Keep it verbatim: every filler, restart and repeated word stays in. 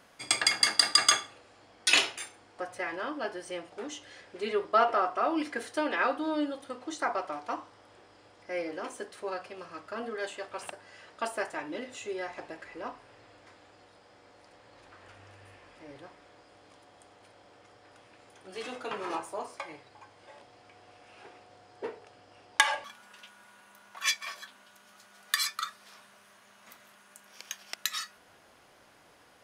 تاعنا لا دوزيام كوش نديرو بطاطا والكفته ونعاودو نوطخ كوش تاع بطاطا. هاهي لا نستفوها كيما هكا، نديرو لها شويه قرصه قرصه تاع ملح، شويه حبه كحله. هاهي لا نزيدو نكملو لاصوص. هاهي